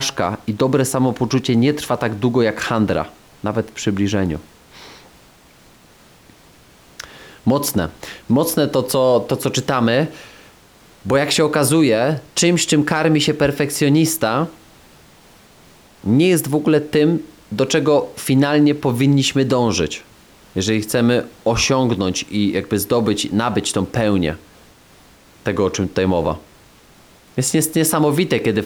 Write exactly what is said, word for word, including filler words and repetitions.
i dobre samopoczucie nie trwa tak długo jak handra, nawet w przybliżeniu. Mocne. Mocne to co, to, co czytamy, bo jak się okazuje, czymś, czym karmi się perfekcjonista, nie jest w ogóle tym, do czego finalnie powinniśmy dążyć, jeżeli chcemy osiągnąć i jakby zdobyć, nabyć tą pełnię tego, o czym tutaj mowa. Jest niesamowite, kiedy